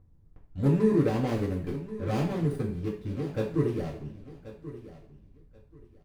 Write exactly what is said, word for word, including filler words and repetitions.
முன்னூறு ராமாயணங்கள் ராமானுசன் இயற்றிய கட்டுரையாகும்.